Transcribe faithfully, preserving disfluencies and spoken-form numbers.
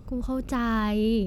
กูเข้าใจ